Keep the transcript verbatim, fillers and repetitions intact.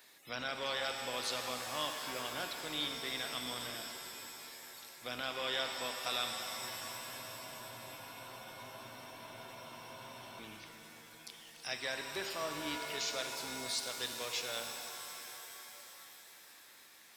و نباید با زبانها خیانت کنیم بین امانت و نباید با قلم اگر بخواهید کشورتون مستقل باشد